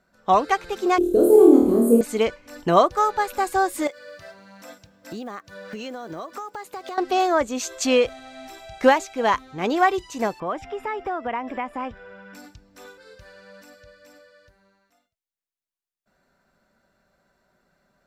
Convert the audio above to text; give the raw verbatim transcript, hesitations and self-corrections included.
本格的な夜空が完成する濃厚パスタソース。今冬の濃厚パスタキャンペーンを実施中。詳しくはなにわリッチの公式サイトをご覧ください。